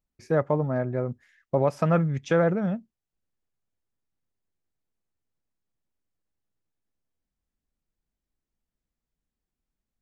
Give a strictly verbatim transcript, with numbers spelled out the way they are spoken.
İşte yapalım, ayarlayalım. Baba sana bir bütçe verdi mi?